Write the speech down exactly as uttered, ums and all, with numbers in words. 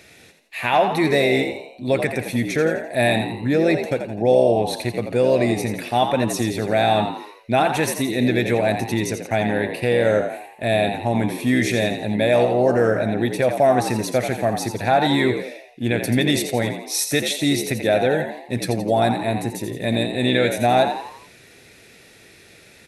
How do they look at the future and really put roles, capabilities, and competencies around not just the individual entities of primary care and home infusion and mail order and the retail pharmacy and the specialty pharmacy, but how do you, you know, to Mindy's point, stitch these together into one entity? And, and you know, it's not